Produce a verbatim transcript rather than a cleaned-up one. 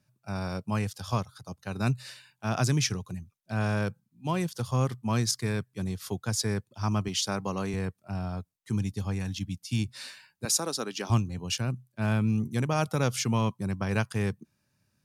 ماه افتخار خطاب کردن. از این شروع کنیم. ماه افتخار ماهی است که یعنی فوکس همه بیشتر بالای کمیونیتی های ال جی بی تی در سراسر جهان می باشه. یعنی به هر طرف شما یعنی بیرق